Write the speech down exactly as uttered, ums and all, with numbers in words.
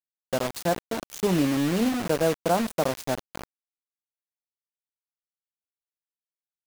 de recerca sumin un mínim de deu trams de recerca.